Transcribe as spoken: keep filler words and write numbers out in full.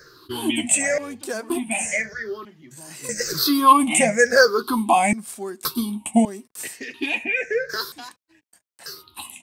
Gio and Kevin. Every one of you. Gio and Kevin have a combined fourteen points.